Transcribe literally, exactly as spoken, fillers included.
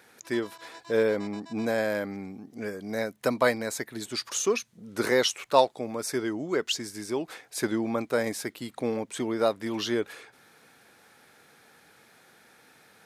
teve um, na, na, também nessa crise dos professores. De resto, tal como a C D U, é preciso dizê-lo, a C D U mantém-se aqui com a possibilidade de eleger